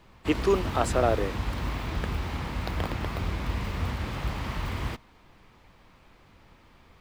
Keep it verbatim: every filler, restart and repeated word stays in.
ᱤᱛᱩᱱ ᱟᱥᱲᱟ ᱨᱮ